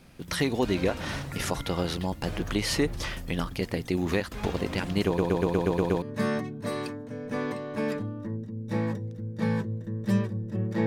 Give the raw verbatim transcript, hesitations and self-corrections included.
de très gros dégâts et fort heureusement pas de blessés. Une enquête a été ouverte pour déterminer le...